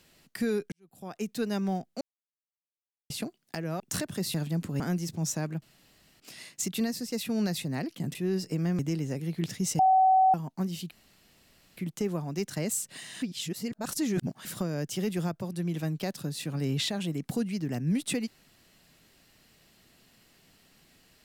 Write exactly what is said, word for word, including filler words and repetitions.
que je crois étonnamment alors très précieux revient pour être indispensable. C'est une association nationale qui intitule et même aider les agricultrices et en difficulté, voire en détresse. Oui, je sais, par ce jeu. Bon, tiré du rapport deux mille vingt-quatre sur les charges et les produits de la mutualité